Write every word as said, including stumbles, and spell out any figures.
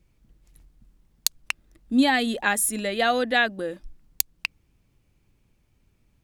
Míayi asi le yawóɖagbe.